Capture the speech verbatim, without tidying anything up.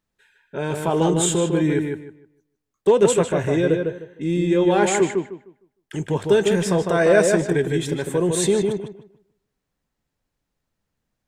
uh, falando sobre toda a sua carreira, e eu acho importante ressaltar essa entrevista, né? Foram cinco